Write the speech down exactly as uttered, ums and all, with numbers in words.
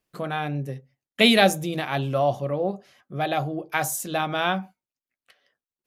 کنند غیر از دین الله رو، و له اسلم